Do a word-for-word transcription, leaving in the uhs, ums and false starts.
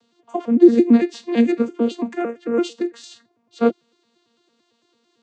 often designates negative personal characteristics, such